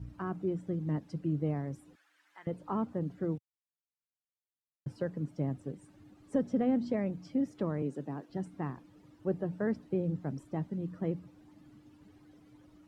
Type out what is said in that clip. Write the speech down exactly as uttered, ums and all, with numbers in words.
obviously meant to be theirs, and it's often through circumstances. So today I'm sharing two stories about just that, with the first being from Stephanie Clay.